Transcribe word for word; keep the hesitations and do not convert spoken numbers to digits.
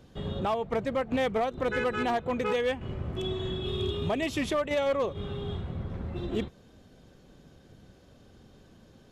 ನಾವು ಪ್ರತಿಭಟನೆ ಬೃಹತ್ ಪ್ರತಿಭಟನೆ ಹಾಕೊಂಡಿದ್ದೇವೆ. ಮನೀಶ್ ಸಿಸೋಡಿಯಾ ಅವರು